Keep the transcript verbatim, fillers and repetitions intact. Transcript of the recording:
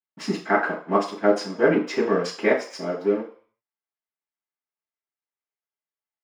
Missus Packard must have had some very timorous guests, I observe.